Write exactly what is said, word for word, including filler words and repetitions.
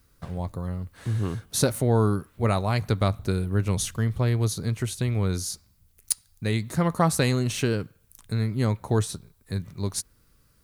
and walk around. Mm-hmm. Except for what I liked about the original screenplay was interesting was they come across the alien ship, and then, you know, of course, it looks